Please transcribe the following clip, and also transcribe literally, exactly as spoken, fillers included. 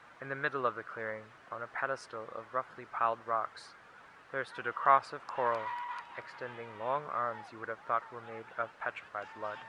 In the middle of the clearing, on a pedestal of roughly piled rocks, there stood a cross of coral, extending long arms you would have thought were made of petrified blood.